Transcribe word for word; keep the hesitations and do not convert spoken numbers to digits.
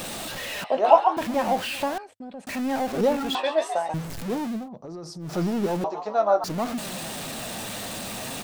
Und ja. Kochen macht ja auch Spaß, ne? Das kann ja auch irgendwie ja. Schönes sein. Ja, genau. Also das versuche ich auch mit den Kindern halt zu machen.